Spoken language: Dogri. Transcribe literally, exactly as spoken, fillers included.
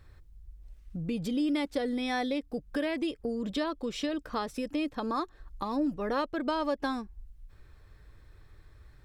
बिजली नै चलने आह्‌ले कुक्करै दी ऊर्जा कुशल खासियतें थमां अऊं बड़ा प्रभावत आं।